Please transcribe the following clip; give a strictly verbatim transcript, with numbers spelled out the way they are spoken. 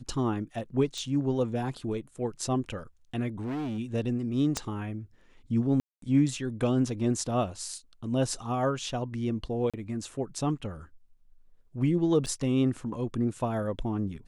the time at which you will evacuate Fort Sumter and agree that in the meantime you will use your guns against us unless ours shall be employed against Fort Sumter. We will abstain from opening fire upon you.